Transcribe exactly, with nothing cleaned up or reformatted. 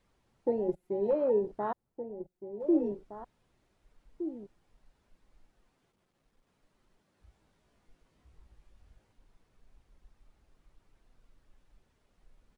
conhecer, tá? Conhecer, tá? Sim.